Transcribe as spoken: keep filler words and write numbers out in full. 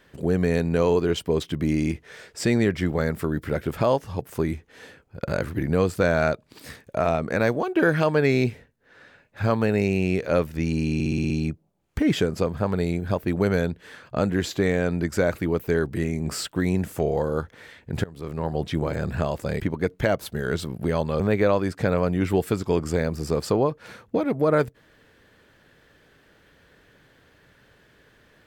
Women know they're supposed to be seeing their G Y N for reproductive health. Hopefully uh, everybody knows that. Um, and I wonder how many, how many of the patients, um, how many healthy women understand exactly what they're being screened for in terms of normal G Y N health. Like, people get pap smears, we all know, and they get all these kind of unusual physical exams and stuff. So what, what, what are